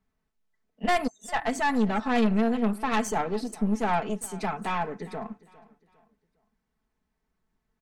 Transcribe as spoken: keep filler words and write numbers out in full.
那你像像你的话，有没有那种发小，就是从小一起长大的这种？